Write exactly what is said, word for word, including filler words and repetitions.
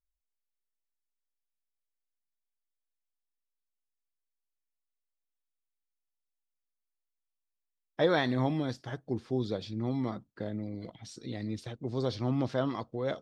ايوه، يعني هم يستحقوا الفوز عشان هم كانوا حس... يعني يستحقوا الفوز عشان هم فعلا اقوياء،